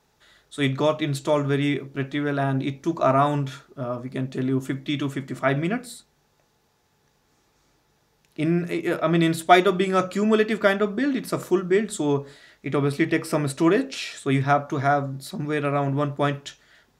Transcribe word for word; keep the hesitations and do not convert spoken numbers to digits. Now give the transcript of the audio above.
So it got installed very pretty well, and it took around uh, we can tell you fifty to fifty-five minutes. In I mean, in spite of being a cumulative kind of build, it's a full build, so it obviously takes some storage. So you have to have somewhere around one point